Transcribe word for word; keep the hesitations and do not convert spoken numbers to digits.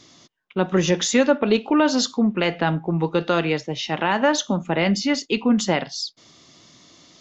La projecció de pel·lícules es completa amb convocatòries de xerrades, conferències i concerts.